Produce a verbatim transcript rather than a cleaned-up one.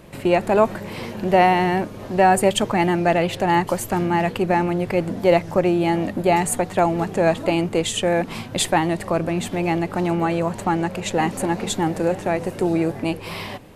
fiatalok, de, de azért sok olyan emberrel is találkoztam már, akivel mondjuk egy gyerekkori ilyen gyász vagy trauma történt, és, és felnőtt korban is még ennek a nyomai ott vannak és látszanak, és nem tudott rajta túljutni.